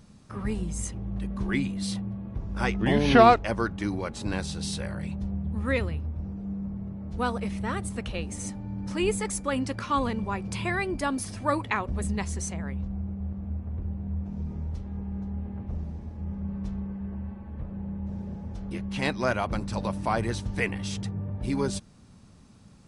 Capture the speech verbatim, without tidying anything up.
Degrees. Degrees? I only shot? ever do what's necessary. Really? Well, if that's the case, please explain to Colin why tearing Dumb's throat out was necessary. You can't let up until the fight is finished. He was...